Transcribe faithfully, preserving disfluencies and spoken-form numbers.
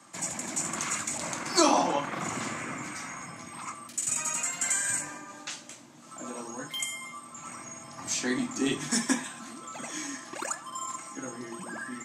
Oh! That doesn't work. I'm sure he did. Get over here.